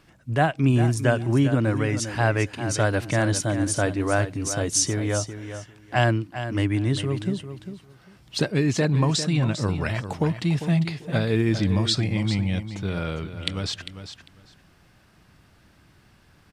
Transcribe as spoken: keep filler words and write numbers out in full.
That means that, that means we're going to raise havoc inside Afghanistan, inside Iraq, inside Syria, and, and maybe in Israel too. Is that, is that mostly an Iraq quote, do you think? Uh, is he mostly aiming at uh, U S